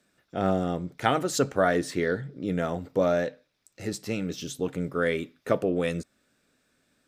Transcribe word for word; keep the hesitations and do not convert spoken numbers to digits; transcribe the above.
Um, kind of a surprise here, you know, but his team is just looking great. Couple wins.